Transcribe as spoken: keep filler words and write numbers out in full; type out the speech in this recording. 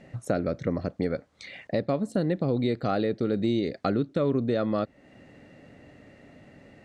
සල්වතුර මහත්මියව. ඇය පවසන්නේ පහුගිය කාලය තුළදී අලුත් අවුරුද්ද යම්